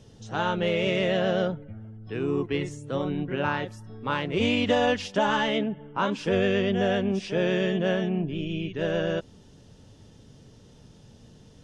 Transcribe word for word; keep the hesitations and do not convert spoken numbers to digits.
Tamer, du bist und bleibst mein Edelstein am schönen, schönen Nieder.